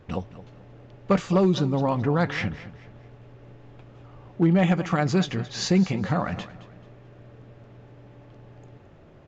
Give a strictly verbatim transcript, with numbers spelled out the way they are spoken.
but flows in the wrong direction. We may have a transistor sinking current.